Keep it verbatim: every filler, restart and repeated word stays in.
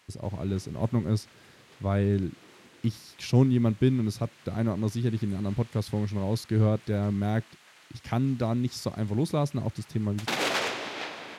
das auch alles in Ordnung ist, weil ich schon jemand bin, und das hat der eine oder andere sicherlich in den anderen Podcast-Folgen schon rausgehört, der merkt, ich kann da nicht so einfach loslassen, auch das Thema